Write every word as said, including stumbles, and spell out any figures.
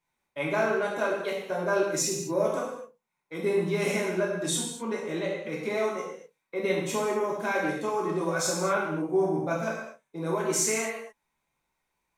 e ngal natal ƴettangal e siggoto eɗen jehen ladde suppude e leɗɗe kewɗe eɗen coyno kaaƴe towde dow asaman no goobu baka ina waɗi seeɗ